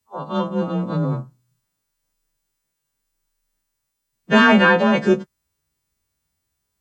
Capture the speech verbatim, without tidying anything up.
อ๋อเออเออเออเออได้ได้ได้คือ